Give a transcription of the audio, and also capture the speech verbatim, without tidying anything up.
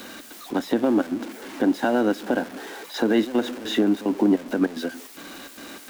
La seva amant, cansada d'esperar, cedeix a les pressions del cunyat de mesa.